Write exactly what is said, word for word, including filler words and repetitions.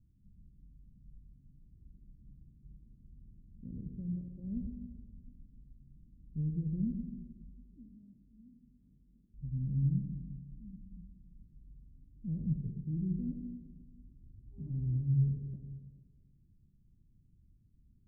Open up there. Where's the other one? Have a little man. Oh, that one's got two Ds out. Oh, I'm a little